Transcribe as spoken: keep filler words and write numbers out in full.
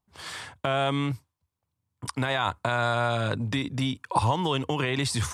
Um, nou ja, uh, die, die handel in onrealistische